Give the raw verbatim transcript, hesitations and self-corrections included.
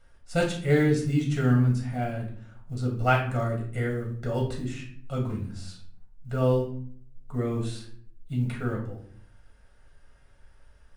Such airs these Germans had was a blackguard air of doltish ugliness, dull, gross, incurable.